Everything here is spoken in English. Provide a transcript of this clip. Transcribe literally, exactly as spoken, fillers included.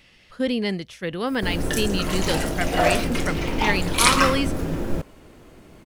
putting in the Triduum, and I've seen you do those preparations from preparing homilies